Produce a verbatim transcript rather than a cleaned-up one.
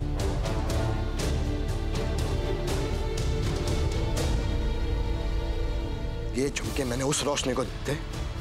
ये झुमके मैंने उस रोशनी को दे